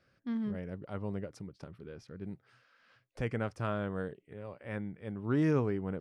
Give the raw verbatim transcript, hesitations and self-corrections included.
mm-hmm. right? I've, I've only got so much time for this, or I didn't take enough time, or, you know, and, and really when it